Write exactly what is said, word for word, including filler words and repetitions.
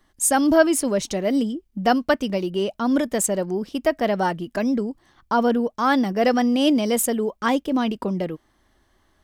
ಸಂಭವಿಸುವಷ್ಟರಲ್ಲಿ ದಂಪತಿಗಳಿಗೆ ಅಮೃತಸರವು ಹಿತಕರವಾಗಿ ಕಂಡು ಅವರು ಆ ನಗರವನ್ನೇ ನೆಲೆಸಲು ಆಯ್ಕೆಮಾಡಿಕೊಂಡರು.